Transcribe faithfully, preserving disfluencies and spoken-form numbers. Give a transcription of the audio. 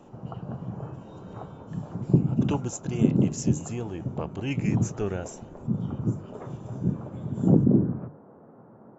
Кто быстрее и все сделает, попрыгает сто раз.